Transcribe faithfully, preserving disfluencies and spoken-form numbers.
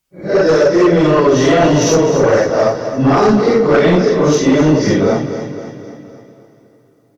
della terminologia non solo corretta, ma anche coerente con lo stile Mozilla.